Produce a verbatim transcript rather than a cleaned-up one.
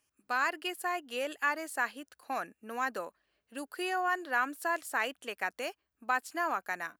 ᱵᱟᱨ ᱜᱮᱥᱟᱭ ᱜᱮᱞ ᱟᱨᱮ ᱥᱟᱹᱦᱤᱛ ᱠᱷᱚᱱ ᱱᱚᱣᱟ ᱫᱚ ᱨᱩᱠᱷᱤᱭᱟᱹᱣᱟᱱ ᱨᱟᱢᱥᱟᱨ ᱥᱟᱭᱤᱴ ᱞᱮᱠᱟᱛᱮ ᱵᱟᱪᱷᱱᱟᱣ ᱟᱠᱟᱱᱟ ᱾